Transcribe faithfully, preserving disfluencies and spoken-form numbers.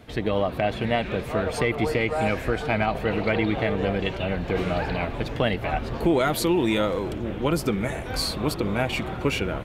To go a lot faster than that, but for safety's sake, you know, first time out for everybody, we kind of limit it to one hundred thirty miles an hour. It's plenty fast. Cool, absolutely. Uh, what is the max? What's the max you can push it at?